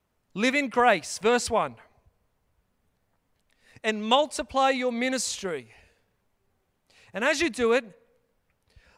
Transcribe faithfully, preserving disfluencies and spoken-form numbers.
Live in grace, verse one. And multiply your ministry. And as you do it,